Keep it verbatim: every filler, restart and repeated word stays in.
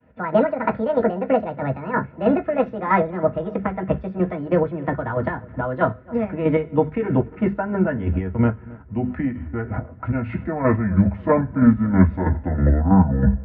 좋아, 네 번째로 아까 디램이 있고 랜드 플래시가 있다고 했잖아요. 랜드 플래시가 요즘에 뭐 백이십팔 단, 백칠십육 단, 이백오십육 단 거 나오죠? 나오죠? 네. 그게 이제 높이를 높이 쌓는다는 얘기예요. 그러면 높이 그냥 쉽게 말해서 육십삼 페이지를 쌓았던 거를